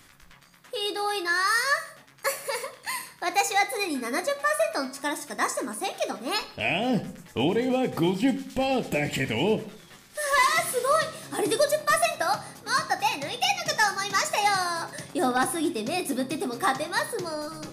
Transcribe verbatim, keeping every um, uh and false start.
ひどいな私は常に ななじゅっパーセント の力しか出してませんけどね。ああ、俺は ごじゅっパーセント だけど。ああ、すごい。あれで ごじゅっパーセント？ もっと手抜いてんのかと思いましたよ。弱すぎて目つぶってても勝てますもん。